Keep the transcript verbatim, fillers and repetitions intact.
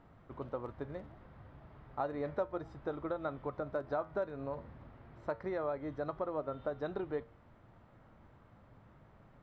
ಹೇಳ್ಕೊತ ಬರ್ತೀನಿ. ಆದರೆ ಎಂಥ ಪರಿಸ್ಥಿತಿಯಲ್ಲಿ ಕೂಡ ನಾನು ಕೊಟ್ಟಂಥ ಜವಾಬ್ದಾರಿಯನ್ನು ಸಕ್ರಿಯವಾಗಿ ಜನಪರವಾದಂಥ ಜನರು ಬೇಕು